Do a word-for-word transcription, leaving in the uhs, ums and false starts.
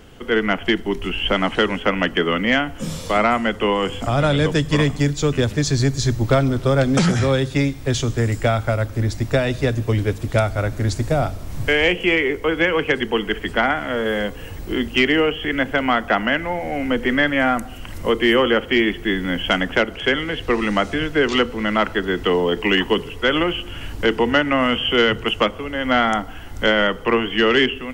Είναι αυτοί που τους αναφέρουν σαν Μακεδονία παρά με το... Άρα με λέτε το... κύριε Κίρτσο ότι αυτή η συζήτηση που κάνουμε τώρα εμείς εδώ έχει εσωτερικά χαρακτηριστικά, έχει αντιπολιτευτικά χαρακτηριστικά? Ε, έχει, δε, όχι αντιπολιτευτικά, ε, κυρίως είναι θέμα καμένου, με την έννοια ότι όλοι αυτοί στους ανεξάρτητους Έλληνες προβληματίζονται, βλέπουν να έρχεται το εκλογικό τους τέλος, επομένως προσπαθούν να προσδιορίσουν